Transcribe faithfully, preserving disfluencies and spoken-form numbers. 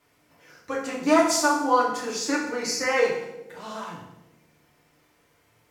But to get someone to simply say, God,